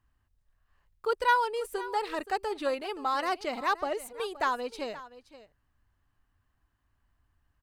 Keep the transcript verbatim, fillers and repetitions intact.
કૂતરાઓની સુંદર હરકતો જોઈને મારા ચહેરા પર સ્મિત આવે છે.